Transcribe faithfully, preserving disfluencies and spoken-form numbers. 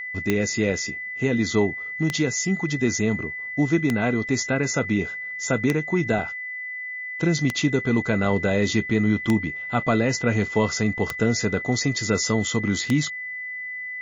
D S S, realizou, no dia cinco de dezembro, o webinário Testar é Saber, Saber é Cuidar. Transmitida pelo canal da E G P no YouTube, a palestra reforça a importância da conscientização sobre os riscos